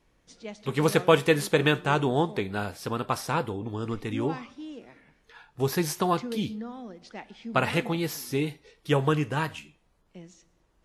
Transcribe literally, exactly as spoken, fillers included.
Porque você pode ter experimentado ontem, na semana passada ou no ano anterior. Vocês estão aqui para reconhecer que a humanidade